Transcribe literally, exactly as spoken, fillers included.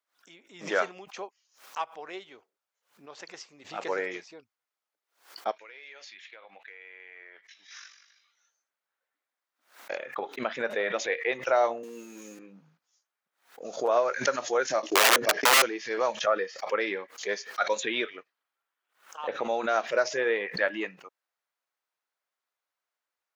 Y, y dicen ya. mucho a por ello. No sé qué significa esa expresión. A por ello significa como que... Eh, como, imagínate, no sé, entra un... un jugador, entran unos jugadores a jugar un partido y le dice, vamos chavales, a por ello, que es a conseguirlo. Ah, es como una frase de, de aliento.